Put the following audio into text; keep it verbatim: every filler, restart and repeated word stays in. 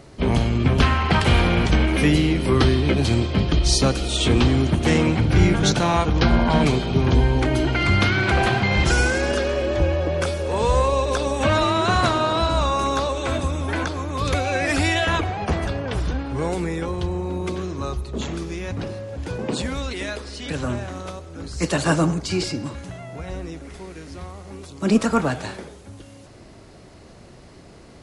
Fever isn't such a new thing. Fever started long ago. Oh, oh, yeah. Romeo loved Juliet. Juliet, perdón, he tardado muchísimo. Bonita corbata.